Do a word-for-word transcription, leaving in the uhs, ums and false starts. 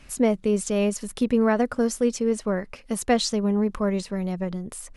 Smith these days was keeping rather closely to his work, especially when reporters were in evidence.